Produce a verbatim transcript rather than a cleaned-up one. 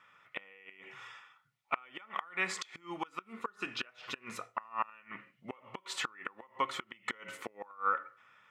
a, a young artist who was looking for suggestions on what books to read or what books would be good for